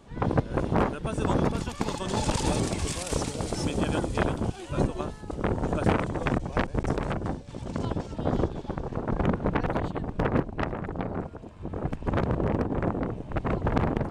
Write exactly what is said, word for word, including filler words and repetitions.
La passe devant nous, pas surtout devant nous. Mais viens vers nous, viens vers nous. Il passe Laura. Il passe Laura.